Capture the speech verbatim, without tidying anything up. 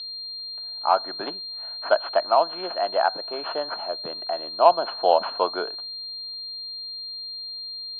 Arguably, such technologies and their applications have been an enormous force for good.